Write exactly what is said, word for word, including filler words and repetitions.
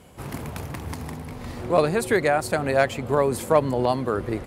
Well, the history of Gastown actually grows from the lumber, because